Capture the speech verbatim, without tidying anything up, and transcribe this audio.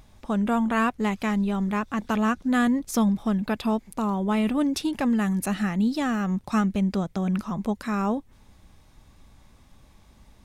ผลรองรับและการยอมรับอัตลักษณ์นั้นส่งผลกระทบต่อวัยรุ่นที่กำลังจะหานิยามความเป็นตัวตนของพวกเขา